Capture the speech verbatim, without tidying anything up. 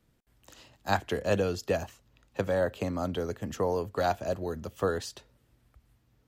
After Edo's death, Havera came under the control of Graf Edward the First.